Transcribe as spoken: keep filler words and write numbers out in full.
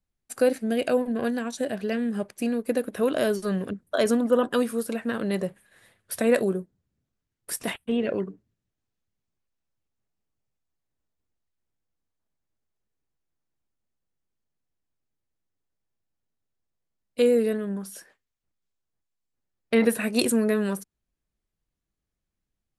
افكاري في دماغي اول ما قلنا عشر افلام هابطين وكده كنت هقول ايظن. أنا ايظن ظلم قوي في وسط اللي احنا قلنا ده. مستحيل اقوله. مستحيل اقوله. ايه رجال من مصر؟ انت تحكي اسمه رجال من مصر؟